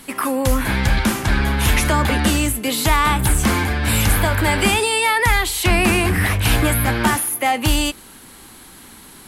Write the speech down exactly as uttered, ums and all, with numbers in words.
Чтобы избежать столкновения наших, не сопоставить.